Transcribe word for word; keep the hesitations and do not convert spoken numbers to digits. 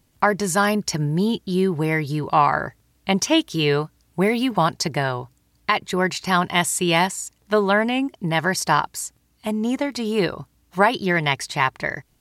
are designed to meet you where you are and take you where you want to go. At Georgetown S C S, the learning never stops, and neither do you. Write your next chapter.